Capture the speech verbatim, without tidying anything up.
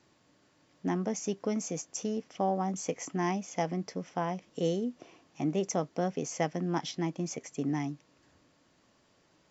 Number Sequence is T four one six nine seven two five A and date of birth is seven March nineteen sixty nine